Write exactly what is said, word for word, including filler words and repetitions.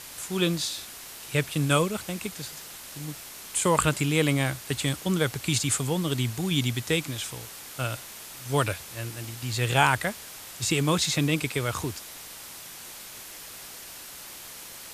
Gevoelens, die heb je nodig, denk ik. Dus je moet zorgen dat die leerlingen, dat je onderwerpen kiest die verwonderen, die boeien, die betekenisvol uh, worden. En, en die, die ze raken. Dus die emoties zijn denk ik heel erg goed.